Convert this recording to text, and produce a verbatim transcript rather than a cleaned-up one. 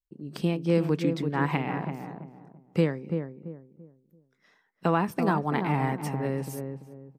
You can't give what you do not have. Period. The last thing I want to add to this